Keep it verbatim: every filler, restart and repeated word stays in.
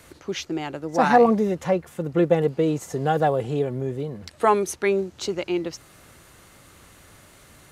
push them out of the way. So how long did it take for the blue-banded bees to know they were here and move in? From spring to the end of